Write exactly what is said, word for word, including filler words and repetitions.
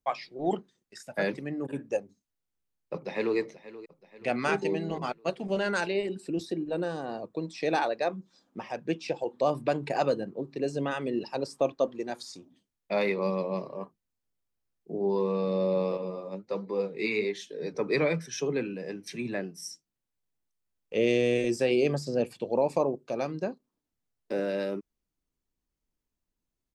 شهور استفدت حلو. منه جدا. طب ده حلو جدا حلو جدا حلو جمعت و... منه معلومات، وبناء عليه الفلوس اللي انا كنت شايلها على جنب ما حبيتش احطها في بنك ابدا، قلت لازم اعمل حاجه ستارت اب لنفسي. ايوه اه اه و طب ايه ش- طب ايه رأيك في الشغل ال- الفريلانس؟ إيه زي ايه مثلا؟ زي الفوتوغرافر والكلام ده.